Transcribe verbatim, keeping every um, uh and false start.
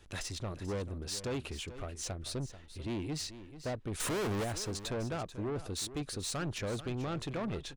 "That is not where the mistake is," replied Samson. "It is that before the ass has turned up, the author speaks of Sancho as being mounted on it."